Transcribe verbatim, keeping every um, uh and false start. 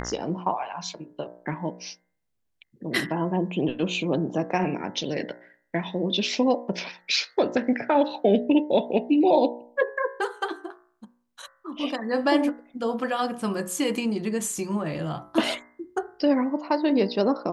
检讨呀什么的，然后我们班班主任就说你在干嘛之类的，然后我就说我说我在看《红楼梦》。我感觉班主任都不知道怎么界定你这个行为了。对，然后他就也觉得很